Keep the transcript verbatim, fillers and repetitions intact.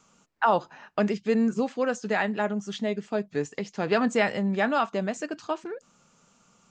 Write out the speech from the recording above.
Auch. Und ich bin so froh, dass du der Einladung so schnell gefolgt bist. Echt toll. Wir haben uns ja im Januar auf der Messe getroffen